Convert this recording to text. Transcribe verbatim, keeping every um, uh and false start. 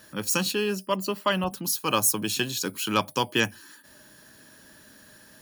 W sensie jest bardzo fajna atmosfera, sobie siedzisz tak przy laptopie,